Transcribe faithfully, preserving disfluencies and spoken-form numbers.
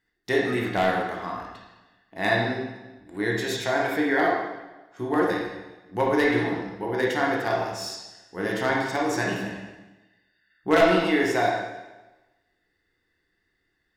didn't leave a diary behind. And we're just trying to figure out, who were they? What were they doing? What were they trying to tell us? Were they trying to tell us anything? What I mean here is that